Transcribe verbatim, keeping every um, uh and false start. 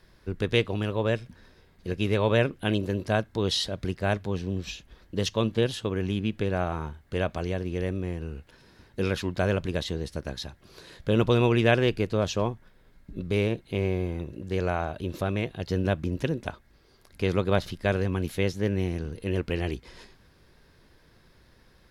El P P com el govern, l'equip de govern, han intentat pues, aplicar pues, uns descomptes sobre l'I B I per a, per a pal·liar, diguem, el, el resultat de l'aplicació d'esta taxa. Però no podem oblidar de que tot això ve eh, de la infame Agenda vint trenta, que és el que vas ficar de manifest en el, en el plenari.